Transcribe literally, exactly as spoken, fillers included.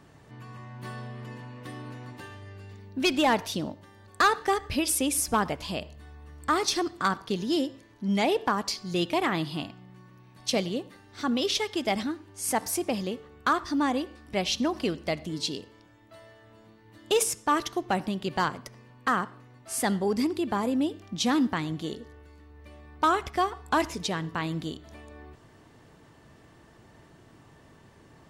विद्यार्थियों, आपका फिर से स्वागत है। आज हम आपके लिए नए पाठ लेकर आए हैं। चलिए हमेशा की तरह सबसे पहले आप हमारे प्रश्नों के उत्तर दीजिए। इस पाठ को पढ़ने के बाद आप संबोधन के बारे में जान पाएंगे, पाठ का अर्थ जान पाएंगे।